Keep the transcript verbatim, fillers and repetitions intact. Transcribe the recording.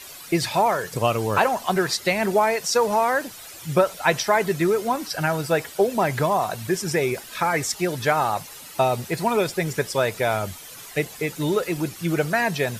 is hard. It's a lot of work. I don't understand why it's so hard, but I tried to do it once, and I was like, oh my god, this is a high-skill job. Um, it's one of those things that's like, uh, it, it, it would you would imagine